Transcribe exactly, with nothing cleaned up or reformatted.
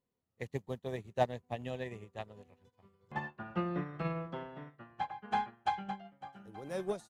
este encuentro de gitanos españoles y de gitanos de Rosetta. When I was